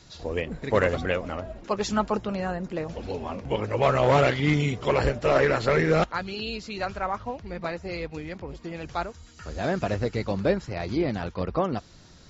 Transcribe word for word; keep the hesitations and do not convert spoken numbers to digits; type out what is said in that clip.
Pues bien, por el empleo, una vez. Porque es una oportunidad de empleo. Pues bueno, porque nos van a ahogar aquí con las entradas y las salidas. A mí, si dan trabajo, me parece muy bien, porque estoy en el paro. Pues ya ven, parece que convence allí en Alcorcón.